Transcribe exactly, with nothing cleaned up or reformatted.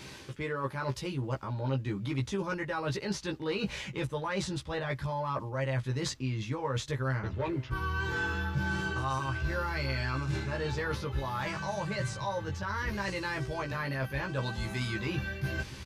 Peter O'Connell, tell you what I'm going to do. Give you two hundred dollars instantly if the license plate I call out right after this is yours. Stick around. One, two. Oh, here I am. That is Air Supply. All hits all the time. ninety-nine point nine F M, W V U D.